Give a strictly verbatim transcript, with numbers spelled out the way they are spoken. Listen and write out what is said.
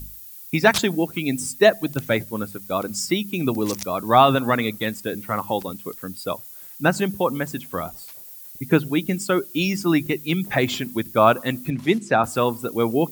He's actually walking in step with the faithfulness of God and seeking the will of God rather than running against it and trying to hold on to it for himself. And that's an important message for us because we can so easily get impatient with God and convince ourselves that we're walking